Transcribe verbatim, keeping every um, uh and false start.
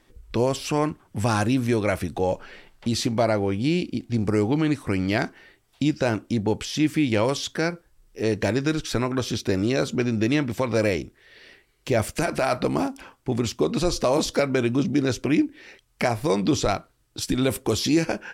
τόσο βαρύ βιογραφικό. Η συμπαραγωγή την προηγούμενη χρονιά ήταν υποψήφοι για Όσκαρ ε, καλύτερης ξενόγλωσσης ταινίας με την ταινία Before the Rain. Και αυτά τα άτομα που βρισκόντουσαν στα Όσκαρ μερικούς μήνες πριν καθόντουσαν στη Λευκοσία